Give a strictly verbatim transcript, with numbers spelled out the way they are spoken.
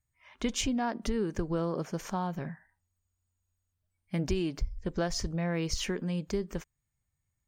Did she not do the will of the Father? Indeed, the Blessed Mary certainly did the